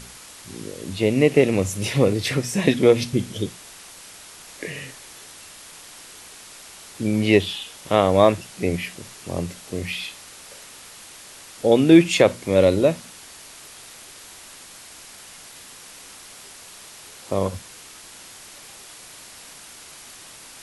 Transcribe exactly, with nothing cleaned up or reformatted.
Cennet elması diyordu çok saçma bir şekilde. İncir. Ha mantıklıymış bu. Mantıklıymış. Onda üç yaptım herhalde. Tamam.